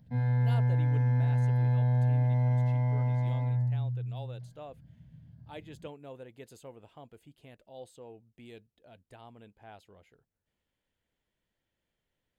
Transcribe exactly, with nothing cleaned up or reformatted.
Not that he wouldn't massively help the team when he comes cheaper and he's young and he's talented and all that stuff. I just don't know that it gets us over the hump if he can't also be a, a dominant pass rusher.